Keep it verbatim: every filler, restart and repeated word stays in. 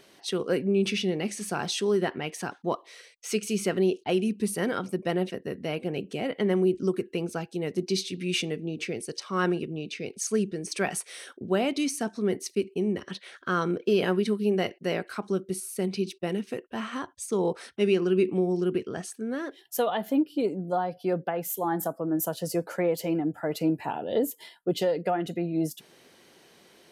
Sure, like nutrition and exercise, surely that makes up what, sixty, seventy, eighty percent of the benefit that they're going to get. And then we look at things like, you know, the distribution of nutrients, the timing of nutrients, sleep and stress. Where do supplements fit in that? Um, are we talking that they're a couple of percentage benefit perhaps, or maybe a little bit more, a little bit less than that? So I think you, like your baseline supplements such as your creatine and protein powders, which are going to be used